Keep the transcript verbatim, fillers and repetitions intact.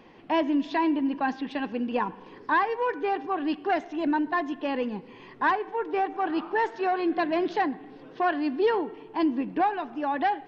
as enshrined in the Constitution of India. I would therefore request, ये ममता जी कह रही हैं, I would therefore request your intervention for review and withdrawal of the order.